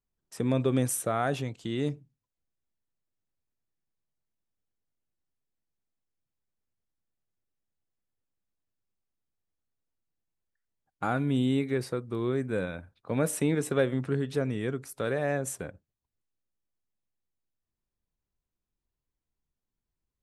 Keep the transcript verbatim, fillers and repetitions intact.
Você mandou mensagem aqui. Amiga, sua doida. Como assim você vai vir pro Rio de Janeiro? Que história é essa?